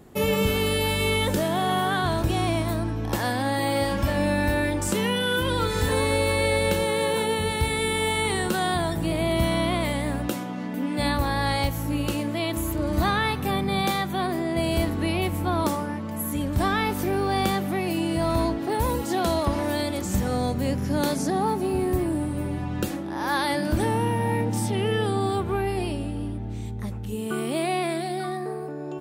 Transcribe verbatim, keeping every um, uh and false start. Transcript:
Because of you, I learned to breathe again.